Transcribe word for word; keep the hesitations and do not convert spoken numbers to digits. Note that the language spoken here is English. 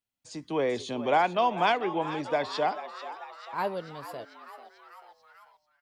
situation, but I know Mary will miss that shot. I wouldn't miss it.